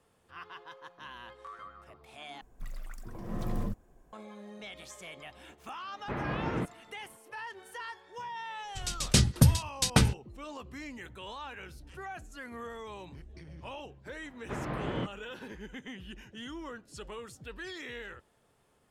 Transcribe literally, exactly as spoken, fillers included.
Prepare medicine. Farmer dispense at will! Whoa! Filipina Colada's dressing room! Oh, hey, Miss Colada. You weren't supposed to be here.